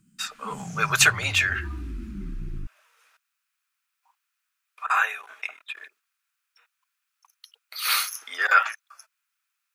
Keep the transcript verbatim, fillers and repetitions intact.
Oh, wait, what's her major? Bio major. Yeah.